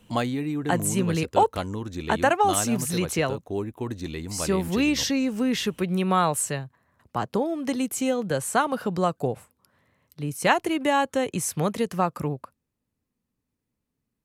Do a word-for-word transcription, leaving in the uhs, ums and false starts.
от земли, оп, оторвался и взлетел. Все выше и выше поднимался. Потом долетел до самых облаков. Летят ребята и смотрят вокруг.